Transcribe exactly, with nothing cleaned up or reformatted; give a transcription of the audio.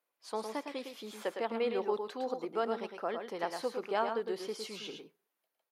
Son sacrifice permet le retour des bonnes récoltes et la sauvegarde de ses sujets.